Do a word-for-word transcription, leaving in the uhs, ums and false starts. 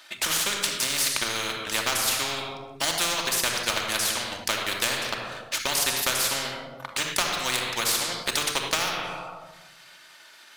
Et tous ceux qui disent que les ratios en dehors des services de réanimation n'ont pas lieu d'être, je pense que c'est une façon d'une part de noyer le poisson et d'autre part